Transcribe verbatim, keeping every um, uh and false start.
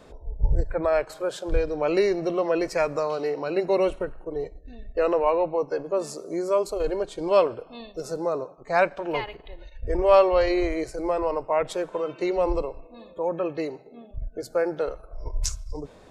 ఇక్కడ నా ఎక్స్ప్రెషన్ లేదు, మళ్ళీ ఇందులో మళ్ళీ చేద్దామని మళ్ళీ ఇంకో రోజు పెట్టుకుని ఏమైనా బాగోపోతే, because is also very much involved ఈ సినిమాలో, క్యారెక్టర్లో ఇన్వాల్వ్ అయ్యి ఈ సినిమాని మనం పాటు చేయకూడదు. టీం అందరూ టోటల్ టీమ్ వి స్పెంట్